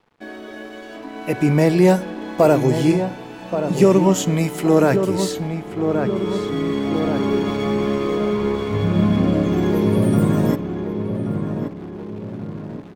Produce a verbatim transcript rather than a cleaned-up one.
Επιμέλεια, παραγωγή, παραγωγή Γιώργος Νι Φλωράκης.